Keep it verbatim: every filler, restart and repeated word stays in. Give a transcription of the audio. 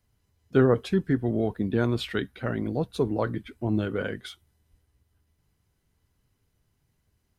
There are two people walking down the street carrying lots of luggage on their bags.